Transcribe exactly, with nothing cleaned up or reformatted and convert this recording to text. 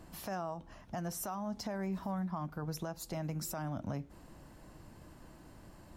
fell, and the solitary horn-honker was left standing silently.